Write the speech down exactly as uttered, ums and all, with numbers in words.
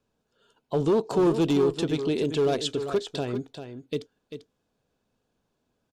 Although Core Video typically interacts with QuickTime, it